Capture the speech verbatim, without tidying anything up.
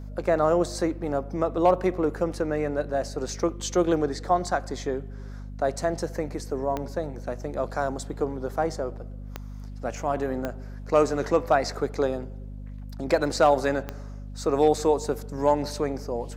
Again, I always see, you know, a lot of people who come to me and that they're sort of stru struggling with this contact issue, they tend to think it's the wrong thing. They think, okay, I must be coming with the face open. So they try doing the, closing the club face quickly and, and get themselves in a, sort of all sorts of wrong swing thoughts.